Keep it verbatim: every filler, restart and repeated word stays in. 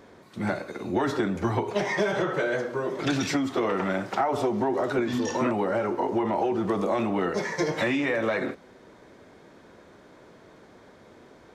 Man, worse than broke. Bad broke. This is a true story, man. I was so broke I couldn't use underwear. I had to wear my oldest brother underwear, and he had like